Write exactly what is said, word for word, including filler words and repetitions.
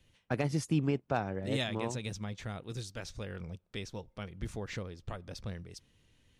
Against his teammate pa, right? Yeah, Mo? against I guess Mike Trout, which is best player in like baseball. I mean, before show, he's probably best player in baseball.